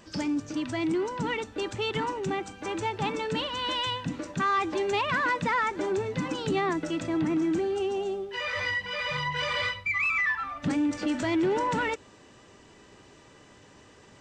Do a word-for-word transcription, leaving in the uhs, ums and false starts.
पंछी बनूं उड़ती फिरूं मस्त गगन में, आज मैं आजाद हूँ दुनिया के चमन में। पंछी बनूं